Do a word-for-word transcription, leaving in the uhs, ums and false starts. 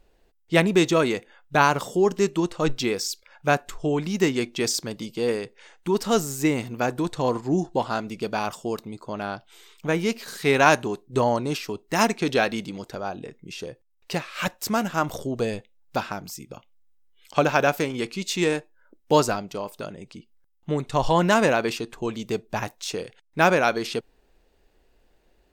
یعنی به جای برخورد دو تا جسم و تولید یک جسم دیگه، دو تا ذهن و دو تا روح با هم دیگه برخورد میکنن و یک خرد و دانش و درک جدیدی متولد میشه که حتما هم خوبه و هم زیبا. حالا هدف این یکی چیه؟ بازم جاودانگی. منتها نه به روش تولید بچه، نه به روش